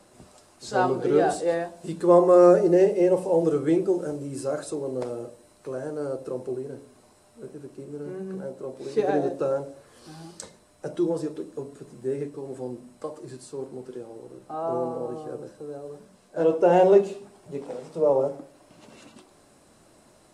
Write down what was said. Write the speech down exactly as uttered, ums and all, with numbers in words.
Samen drums. Ja, ja. Die kwam uh, in een, een of andere winkel en die zag zo'n uh, kleine trampoline. Weet je, de kinderen, een mm. kleine trampoline ja, in de tuin. Ja. En toen was hij op, de, op het idee gekomen van, dat is het soort materiaal wat we oh, nodig hebben. Geweldig. En uiteindelijk, je kent het wel hè.